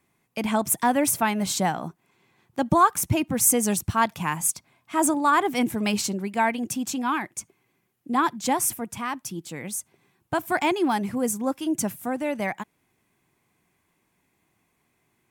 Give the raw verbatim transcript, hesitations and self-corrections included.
It helps others find the show. The Blocks, Paper, Scissors podcast has a lot of information regarding teaching art, not just for tab teachers, but for anyone who is looking to further their